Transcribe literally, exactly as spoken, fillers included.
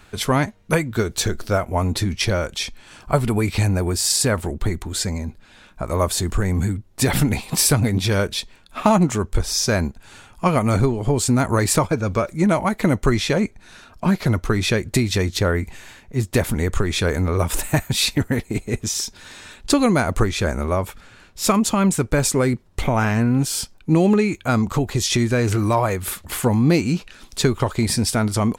That's right, they good took that one to church. Over the weekend there was several people singing at the Love Supreme who definitely sung in church, one hundred percent. I don't know who will horse in that race either, but you know, I can appreciate, I can appreciate D J Cherry is definitely appreciating the love there, she really is. Talking about appreciating the love, sometimes the best laid plans, normally um, Cool Kids Tuesday is live from me, two o'clock Eastern Standard Time,